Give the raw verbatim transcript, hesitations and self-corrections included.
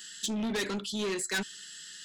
Lübeck und Kiel ist ganz